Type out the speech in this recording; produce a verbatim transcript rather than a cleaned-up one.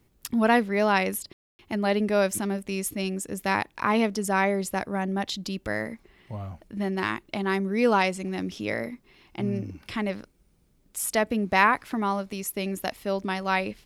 what I've realized in letting go of some of these things is that I have desires that run much deeper wow. than that. And I'm realizing them here and mm. kind of stepping back from all of these things that filled my life